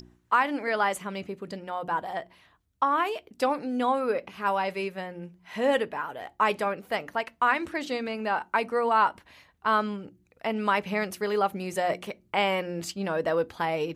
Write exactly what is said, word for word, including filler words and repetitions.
I didn't realise how many people didn't know about it. I don't know how I've even heard about it, I don't think. Like, I'm presuming that I grew up um, and my parents really loved music and, you know, they would play